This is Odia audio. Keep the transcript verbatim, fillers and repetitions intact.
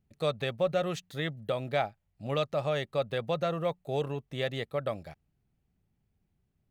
ଏକ ଦେବଦାରୁ ଷ୍ଟ୍ରିପ୍ ଡଙ୍ଗା ମୂଳତଃ ଏକ ଦେବଦାରୁର କୋର୍‌ରୁ ତିଆରି ଏକ ଡଙ୍ଗା ।